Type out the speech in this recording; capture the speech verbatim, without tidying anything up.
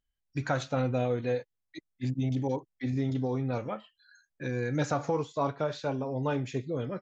Birkaç tane daha öyle bildiğin gibi bildiğin gibi oyunlar var. Ee, mesela Forest'ta arkadaşlarla online bir şekilde oynamak